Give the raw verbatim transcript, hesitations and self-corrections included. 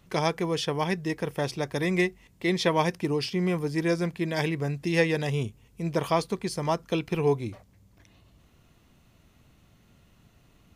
कहा कि वह शवाहिद देकर फैसला करेंगे कि इन शवाहिद की रोशनी में वज़ीर आज़म की नाअहली बनती है या नहीं। इन दरखास्तों की समाअत कल फिर होगी।